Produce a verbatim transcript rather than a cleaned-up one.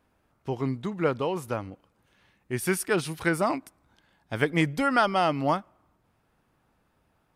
pour une double dose d'amour. Et c'est ce que je vous présente avec mes deux mamans à moi.